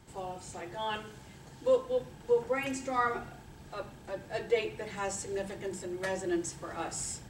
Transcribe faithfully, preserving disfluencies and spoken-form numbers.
fall of Saigon. We'll, we'll, we'll brainstorm a, a, a date that has significance and resonance for us.